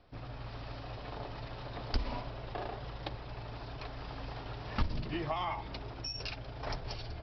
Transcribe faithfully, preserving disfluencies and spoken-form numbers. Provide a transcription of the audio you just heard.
Yeehaw!